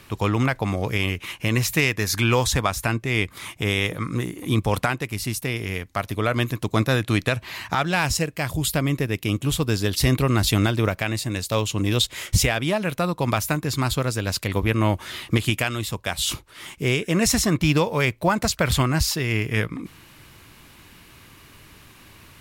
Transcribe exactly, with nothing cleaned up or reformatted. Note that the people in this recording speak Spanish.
tu columna como eh, en este desglose bastante eh, importante que hiciste eh, particularmente en tu cuenta de Twitter, habla acerca justamente de que incluso desde el Centro Nacional de Huracanes en Estados Unidos se había alertado con bastantes más horas de las que el gobierno mexicano hizo caso. Eh, en ese sentido, eh, ¿cuántas personas... Eh, eh,